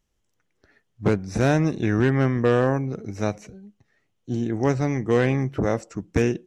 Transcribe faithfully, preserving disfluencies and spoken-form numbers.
But then he remembered that he wasn't going to have to pay